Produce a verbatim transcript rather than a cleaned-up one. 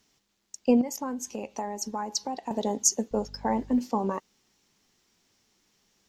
In this landscape there is widespread evidence of both current and former.